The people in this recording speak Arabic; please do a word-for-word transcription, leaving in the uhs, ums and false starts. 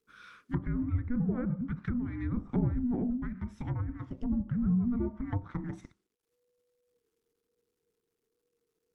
اللي كانوا معانا في البيت كانوا يعني ناس قرايبنا وباقي ناس قرايبنا، فكنا ممكن ننزل نلعب في المدخل مثلا.